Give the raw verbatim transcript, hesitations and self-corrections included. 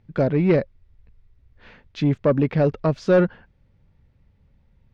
कर रही है। चीफ पब्लिक हेल्थ अफसर